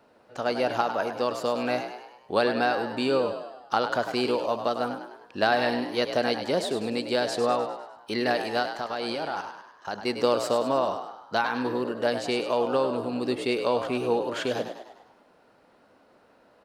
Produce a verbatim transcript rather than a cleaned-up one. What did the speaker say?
تغير هابا الدور صومنا والماء بيو الكثير أبدا لا يتنجس من نجاسه إلا إذا تغير هذه الدور صومه طعمه ردان شيء أو لونه مذوب شيء أو ريحه أو رشيح